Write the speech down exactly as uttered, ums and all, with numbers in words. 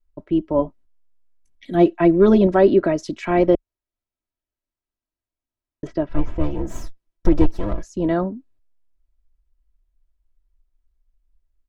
people. And I, I really invite you guys to try this. The stuff I say is ridiculous, you know?